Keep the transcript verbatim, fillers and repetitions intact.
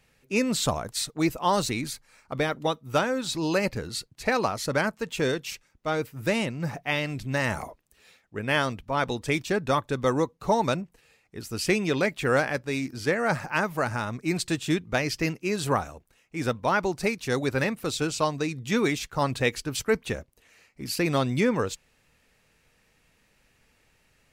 Insights with Aussies about what those letters tell us about the church both then and now. Renowned Bible teacher Doctor Baruch Korman is the senior lecturer at the Zerah Avraham Institute based in Israel. He's a Bible teacher with an emphasis on the Jewish context of Scripture. He's seen on numerous